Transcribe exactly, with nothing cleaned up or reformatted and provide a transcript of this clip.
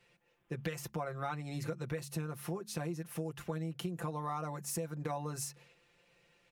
the best spot in running, and he's got the best turn of foot, so he's at four twenty. King Colorado at seven dollars.